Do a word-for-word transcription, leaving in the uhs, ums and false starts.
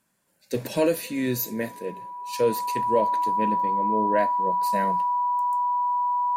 The Polyfuse method shows Kid Rock developing a more rap rock sound.